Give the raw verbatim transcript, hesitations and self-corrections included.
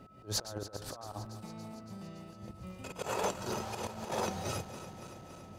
other side of that file.